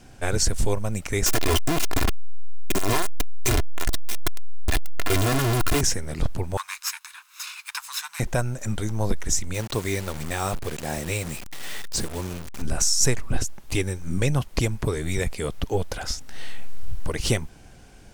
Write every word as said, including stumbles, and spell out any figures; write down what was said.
se forman y crecen los músculos, los riñones no crecen en los pulmones, etcétera. Estas funciones están en ritmo de crecimiento bien dominadas por el A R N. Según las células, tienen menos tiempo de vida que otras. Por ejemplo,